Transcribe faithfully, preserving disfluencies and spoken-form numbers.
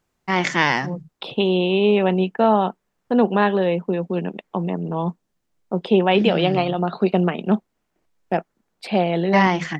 ได้ค่ะโอเควันนี้ก็สนุกมากเลยคุยกับคุณออมแอมเนาะโอเคไว้อืเดี๋ยวยังไงเรามามคุยกันใหม่เนาะแบบแชร์เรื่อได้งค่ะ